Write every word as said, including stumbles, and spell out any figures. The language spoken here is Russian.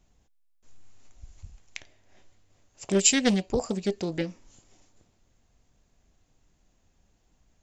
включи винни пуха в ютубе